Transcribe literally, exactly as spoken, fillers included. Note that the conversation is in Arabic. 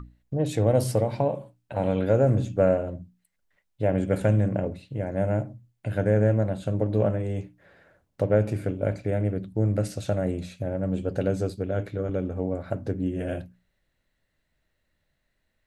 ماشي. وانا الصراحة على الغدا مش ب... يعني مش بفنن قوي. يعني انا غدايا دايما عشان برضو انا ايه طبيعتي في الاكل، يعني بتكون بس عشان اعيش. يعني انا مش بتلذذ بالاكل ولا اللي هو حد بي